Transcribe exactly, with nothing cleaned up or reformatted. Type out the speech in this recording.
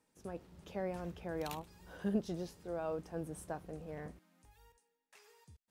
It's my carry-on, carry-off. She just threw out tons of stuff in here.